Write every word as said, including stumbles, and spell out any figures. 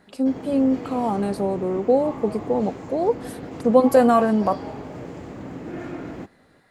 캠핑카 안에서 놀고 고기 구워 먹고 두 번째 날은 맛